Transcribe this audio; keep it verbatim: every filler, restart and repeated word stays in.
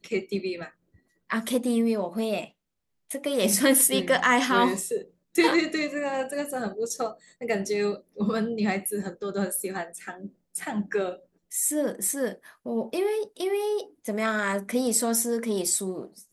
K T V 吗？啊，K T V 我会耶，这个也算是一个嗯，爱好。我也是。对对对，这个这个是很不错。那感觉我们女孩子很多都很喜欢唱唱歌。是是，我因为因为怎么样啊，可以说是可以抒